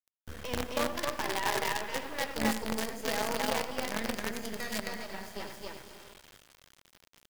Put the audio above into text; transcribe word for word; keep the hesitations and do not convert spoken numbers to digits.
En pocas palabras, es una consecuencia obvia y no necesita demostración.